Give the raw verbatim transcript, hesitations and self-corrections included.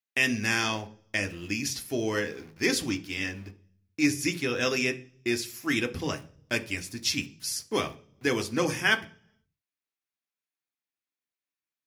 And now, at least for this weekend, Ezekiel Elliott is free to play against the Chiefs. Well, there was no happy